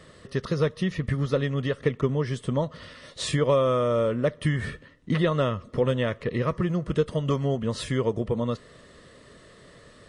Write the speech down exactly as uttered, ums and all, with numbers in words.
Tu es très actif et puis vous allez nous dire quelques mots justement sur euh, l'actu. Il y en a pour le N I A C. Et rappelez-nous peut-être en deux mots, bien sûr, groupement national.